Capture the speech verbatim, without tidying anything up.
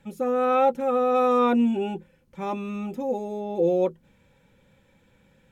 สาทานทำโทษ